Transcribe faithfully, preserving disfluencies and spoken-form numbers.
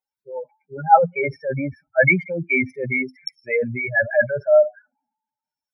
So we have case studies, additional case studies where we have addressed our